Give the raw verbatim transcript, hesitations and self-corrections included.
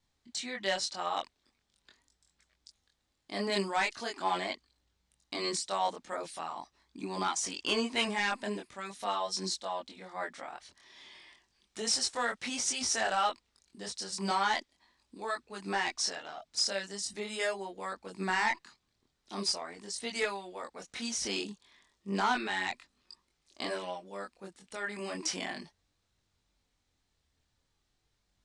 to your desktop and then right click on it and install the profile. You will not see anything happen. The profile is installed to your hard drive. This is for a P C setup. This does not work with Mac setup. So this video will work with Mac. I'm sorry, this video will work with P C, not Mac, and it'll work with the thirty-one ten.